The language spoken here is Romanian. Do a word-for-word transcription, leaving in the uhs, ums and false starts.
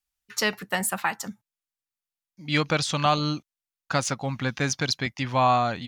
ce putem să facem. Eu personal, ca să completez perspectiva